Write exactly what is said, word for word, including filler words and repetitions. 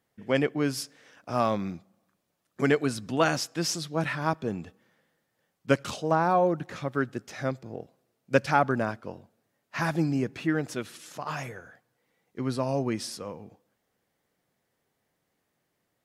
When it was, um, when it was blessed, this is what happened. The cloud covered the temple, the tabernacle, having the appearance of fire. It was always so.